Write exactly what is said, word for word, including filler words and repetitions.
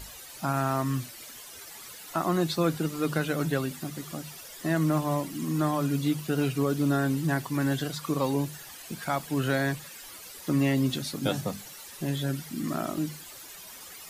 A, a on je človek, ktorý to dokáže oddeliť napríklad. Je mnoho, mnoho ľudí, ktorí už dôjdu na nejakú manažerskú rolu, chápu, že to nie je nič osobné. Jasne. Je, že